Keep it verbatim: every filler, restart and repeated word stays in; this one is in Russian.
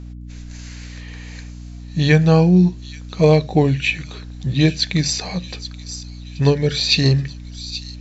янаул колокольчик детский сад номер семь